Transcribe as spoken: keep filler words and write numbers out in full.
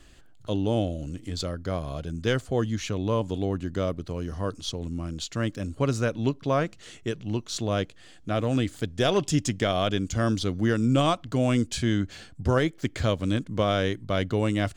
alone is our God, and therefore you shall love the Lord your God with all your heart and soul and mind and strength. And what does that look like? It looks like not only fidelity to God in terms of we are not going to break the covenant by by going after